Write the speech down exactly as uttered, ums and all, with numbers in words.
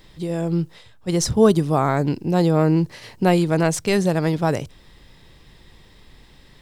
hogy, hogy ez hogy van. Nagyon naívan azt képzelem, hogy van egy